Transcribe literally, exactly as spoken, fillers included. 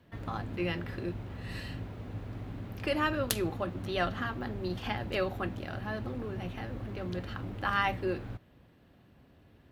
ต่อเดือนคือคือถ้าเบลอยู่คนเดียวถ้ามันมีแค่เบลคนเดียวถ้าจะต้องดูแลแค่เบลคนเดียวเบลทำได้คือ